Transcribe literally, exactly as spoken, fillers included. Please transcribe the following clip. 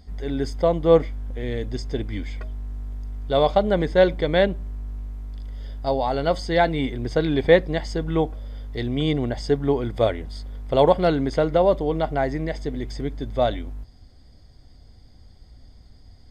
الستاندر ديستريبيوشن. لو اخدنا مثال كمان او على نفس يعني المثال اللي فات نحسب له المين ونحسب له الفاريانس. فلو رحنا للمثال دوت وقلنا احنا عايزين نحسب الاكسبكتد فاليو